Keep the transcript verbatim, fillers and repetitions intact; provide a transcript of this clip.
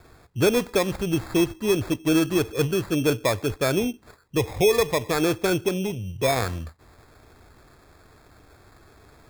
When it comes to the safety and security of every single Pakistani, the whole of Afghanistan can be banned.